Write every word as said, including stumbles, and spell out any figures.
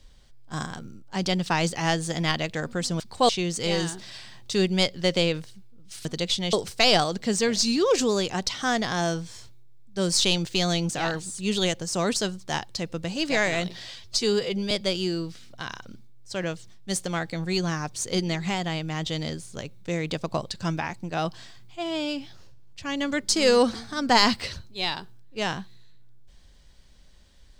um, identifies as an addict or a person with quote issues is yeah. to admit that they've with addiction issue failed, because there's usually a ton of those shame feelings yes. are usually at the source of that type of behavior. Definitely. And to admit that you've um, sort of missed the mark and relapse in their head, I imagine, is like very difficult to come back and go, hey, try number two, I'm back. Yeah. Yeah.